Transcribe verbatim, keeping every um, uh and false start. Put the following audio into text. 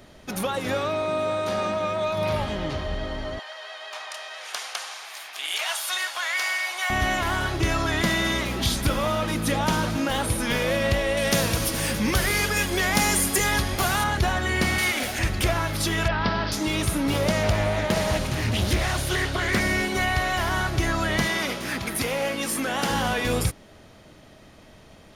Вдвоем. Если бы не ангелы, что летят на свет, мы бы вместе падали, как вчерашний снег. Если бы не ангелы, где не знаю.